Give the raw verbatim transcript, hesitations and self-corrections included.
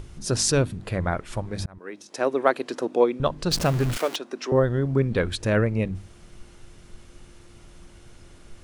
as a servant came out from Miss Amory to tell the ragged little boy not to stand in front of the drawing-room window staring in.